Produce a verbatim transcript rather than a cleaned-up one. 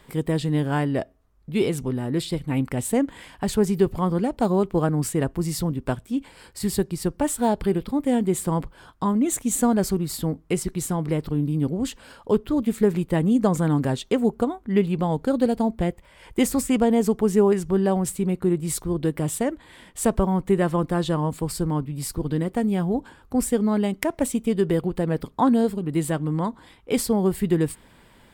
Le secrétaire général du Hezbollah, le Cheikh Naïm Kassem, a choisi de prendre la parole pour annoncer la position du parti sur ce qui se passera après le trente et un décembre en esquissant la solution et ce qui semble être une ligne rouge autour du fleuve Litani dans un langage évoquant le Liban au cœur de la tempête. Des sources libanaises opposées au Hezbollah ont estimé que le discours de Kassem s'apparentait davantage à un renforcement du discours de Netanyahou concernant l'incapacité de Beyrouth à mettre en œuvre le désarmement et son refus de le faire.